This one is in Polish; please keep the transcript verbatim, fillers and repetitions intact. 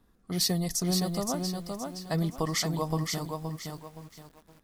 Że się nie chce wymiotować? Emil poruszył głową.